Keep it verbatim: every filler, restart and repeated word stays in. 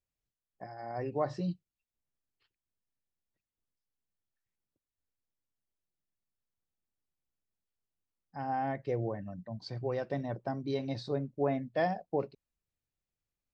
algo así. Ah, qué bueno. Entonces voy a tener también eso en cuenta porque